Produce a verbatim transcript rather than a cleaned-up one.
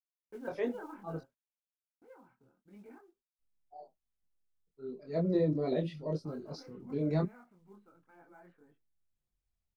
فين؟ يا ابني ما لعبش في ارسنال اصلا بيلينجهام.